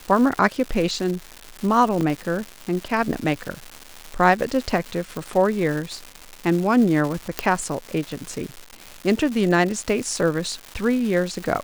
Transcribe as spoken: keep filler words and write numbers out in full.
Former occupation, model maker and cabinet maker. Private detective for four years and one year with the Castle Agency. Entered the United States service three years ago.